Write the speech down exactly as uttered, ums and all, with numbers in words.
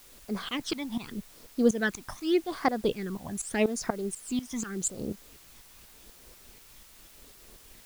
and hatchet in hand, he was about to cleave the head of the animal when Cyrus Harding seized his arm, saying,